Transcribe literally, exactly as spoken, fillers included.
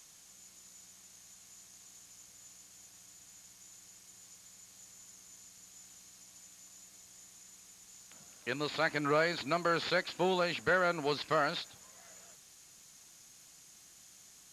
In the second race, number six, Foolish Baron, was first.